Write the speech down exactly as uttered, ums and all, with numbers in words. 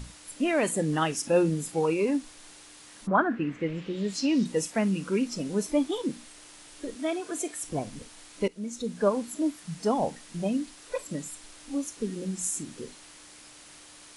Here are some nice bones for you." One of these visitors assumed this friendly greeting was for him, but then it was explained that Mister Goldsmith's dog, named Christmas, was feeling seedy.